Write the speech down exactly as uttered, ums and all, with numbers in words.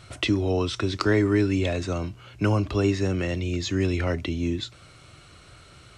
two holes because Gray really has um no one plays him and he's really hard to use.